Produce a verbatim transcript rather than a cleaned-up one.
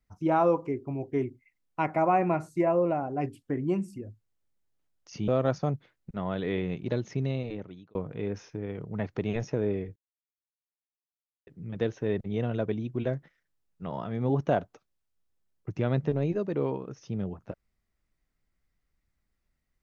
demasiado, que como que acaba demasiado la, la experiencia. Sí, toda razón. No, el, eh, ir al cine es rico, es eh, una experiencia de meterse de lleno en la película. No, a mí me gusta harto. Últimamente no he ido, pero sí me gusta.